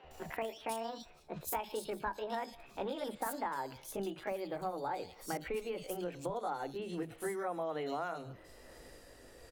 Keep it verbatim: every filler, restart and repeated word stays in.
for crate training, especially through puppyhood, and even some dogs can be crated their whole life. My previous English Bulldog, he would free roam all day long.